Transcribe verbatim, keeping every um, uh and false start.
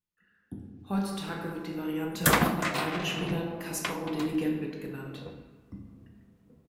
Heutzutage wird die Variante auch nach beiden Spielern Kasparow Delegembit genannt.